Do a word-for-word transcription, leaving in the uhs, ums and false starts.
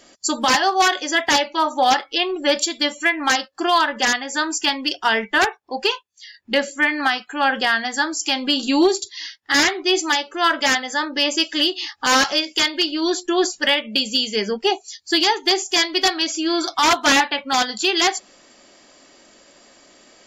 So biowar is a type of war in which different microorganisms can be altered. Okay, different microorganisms can be used, and this microorganism basically uh, it can be used to spread diseases. Okay, so yes, this can be the misuse of biotechnology. Let's